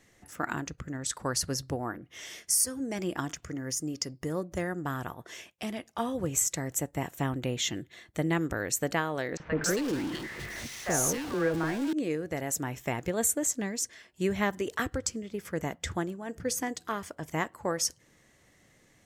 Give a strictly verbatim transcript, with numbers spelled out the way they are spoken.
for Entrepreneurs course was born. So many entrepreneurs need to build their model, and it always starts at that foundation, the numbers, the dollars, the dream. So, reminding you that as my fabulous listeners, you have the opportunity for that twenty-one percent off of that course